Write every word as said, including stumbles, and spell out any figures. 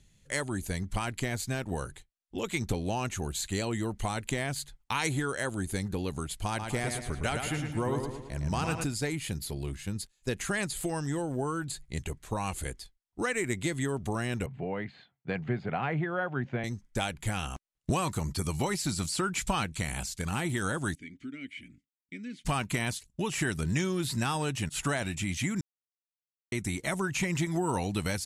Everything Podcast Network. Looking to launch or scale your podcast? I Hear Everything delivers podcast, podcast production, production, growth, growth and, and monetization mon- solutions that transform your words into profit. Ready to give your brand a voice? Then visit I hear everything dot com. Welcome to the Voices of Search podcast and I Hear Everything production. In this podcast, we'll share the news, knowledge, and strategies you need to navigate the ever-changing world of S E O.